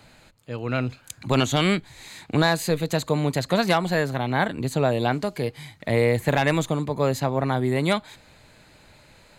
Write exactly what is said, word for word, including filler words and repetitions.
Egunon. Bueno, son unas fechas con muchas cosas, ya vamos a desgranar, y eso lo adelanto, que eh, cerraremos con un poco de sabor navideño.